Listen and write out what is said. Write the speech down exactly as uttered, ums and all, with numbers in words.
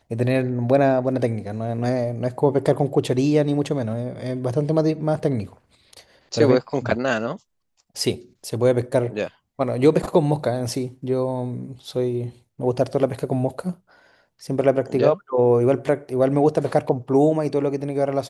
y tener buena, buena técnica. No, es, no es- no es como pescar con cucharilla, ni mucho menos. Es, es bastante más, di- más técnico. Sí, Pero bien, pues con carnada, ¿no? sí, se puede pescar. Ya. Bueno, yo pesco con mosca en sí. Yo mm, soy, me gusta harto la pesca con mosca. Siempre la he ¿Ya? practicado, pero igual, prac- igual me gusta pescar con pluma y todo lo que tiene que ver